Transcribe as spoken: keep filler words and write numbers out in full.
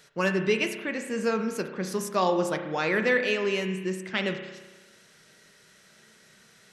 One of the biggest criticisms of Crystal Skull was like, why are there aliens? This kind of